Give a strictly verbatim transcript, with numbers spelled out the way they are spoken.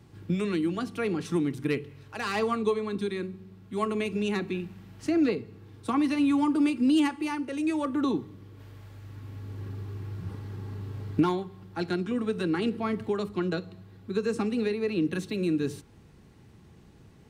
No, no, you must try mushroom, it's great. I want gobi Manchurian. You want to make me happy? Same way. Swami is saying, you want to make me happy, I am telling you what to do. Now, I'll conclude with the nine-point code of conduct because there's something very, very interesting in this.